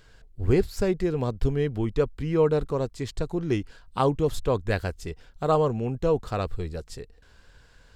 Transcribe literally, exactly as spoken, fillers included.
ওয়েবসাইটের মাধ্যমে বইটা প্রি অর্ডার করার চেষ্টা করলেই আউট অফ স্টক দেখাচ্ছে আর আমার মনটাও খারাপ হয়ে যাচ্ছে।